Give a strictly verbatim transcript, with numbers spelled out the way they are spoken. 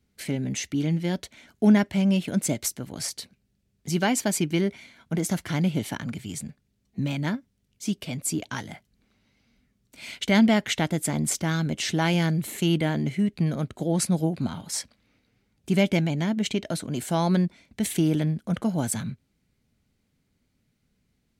Filmen spielen wird, unabhängig und selbstbewusst. Sie weiß, was sie will und ist auf keine Hilfe angewiesen. Männer, sie kennt sie alle. Sternberg stattet seinen Star mit Schleiern, Federn, Hüten und großen Roben aus. Die Welt der Männer besteht aus Uniformen, Befehlen und Gehorsam.